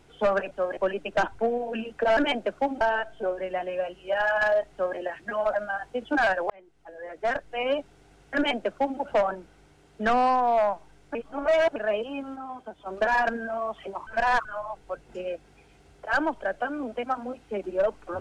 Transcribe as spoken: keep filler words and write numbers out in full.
sobre, sobre políticas públicas, realmente funda sobre la legalidad, sobre las normas. Es una vergüenza. Lo de ayer fue, realmente fue un bufón. No, no es reírnos, asombrarnos, enojarnos, porque estábamos tratando un tema muy serio, por